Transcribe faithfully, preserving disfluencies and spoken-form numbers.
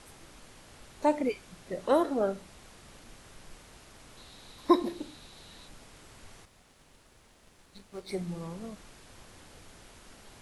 Tá acredita? Aham. De continuar.